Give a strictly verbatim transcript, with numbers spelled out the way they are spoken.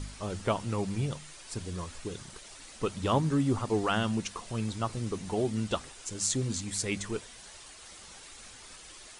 "I've got no meal," said the North Wind, "but yonder you have a ram which coins nothing but golden ducats as soon as you say to it,